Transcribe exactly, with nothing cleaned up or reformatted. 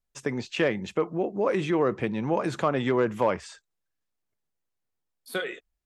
things change. But what what is your opinion? What is kind of your advice? So